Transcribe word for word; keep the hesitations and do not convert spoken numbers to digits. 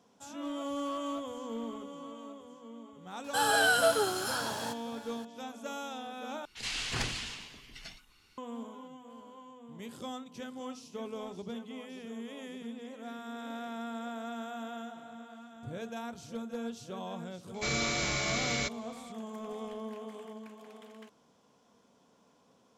میخوان که مشتلق بگیرن، پدر شده شاه خراسان.